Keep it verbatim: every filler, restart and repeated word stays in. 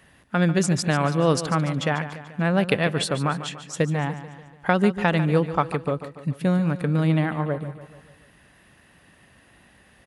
I'm in business now as well as Tommy and Jack, and I like it ever so much, said Nat, proudly patting the old pocketbook and feeling like a millionaire already.